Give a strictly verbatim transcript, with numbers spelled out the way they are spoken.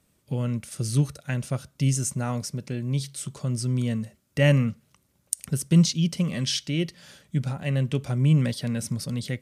und versucht einfach, dieses Nahrungsmittel nicht zu konsumieren. Denn das Binge-Eating entsteht über einen Dopaminmechanismus und ich